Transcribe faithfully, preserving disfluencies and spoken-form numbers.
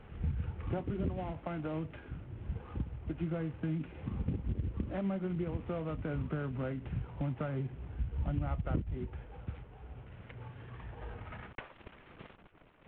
Definitely going to want to find out what you guys think. Am I going to be able to sell that as Bear Bright once I unwrap that tape?